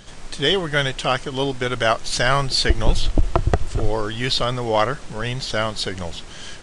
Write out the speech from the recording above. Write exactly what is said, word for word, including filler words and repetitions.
Today we're going to talk a little bit about sound signals for use on the water, marine sound signals.